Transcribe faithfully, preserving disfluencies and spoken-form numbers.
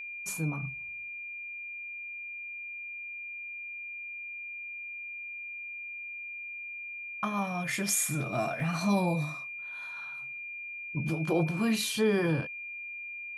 词吗？啊，是死了，然后不不不会是